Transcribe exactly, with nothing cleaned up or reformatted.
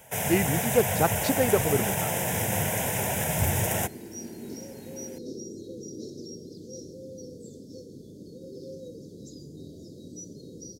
এই রুটিটা যাচ্ছে তাই রকমের মোটা।